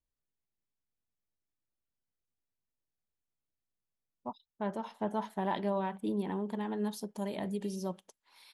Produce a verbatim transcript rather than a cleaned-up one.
تحفة تحفة تحفة، لا جوعتيني، انا ممكن اعمل نفس الطريقة دي بالظبط.